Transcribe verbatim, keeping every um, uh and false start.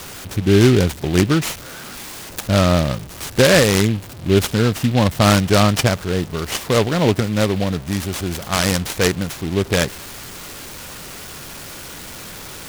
to do as believers. Uh, today, listener, if you want to find John chapter eight, verse twelve, we're going to look at another one of Jesus' I am statements. We looked at